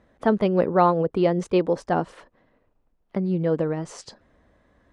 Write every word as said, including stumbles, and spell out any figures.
Something went wrong with the unstable stuff, and you know the rest.